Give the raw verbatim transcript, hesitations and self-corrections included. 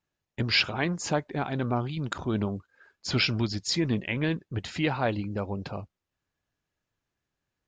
Im Schrein zeigt er eine Marienkrönung zwischen musizierenden Engeln mit vier Heiligen darunter.